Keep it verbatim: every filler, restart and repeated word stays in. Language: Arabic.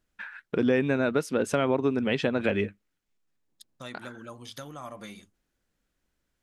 لان انا بس بقى سامع برضه ان المعيشه هنا غاليه. طيب لو لو مش دولة عربية.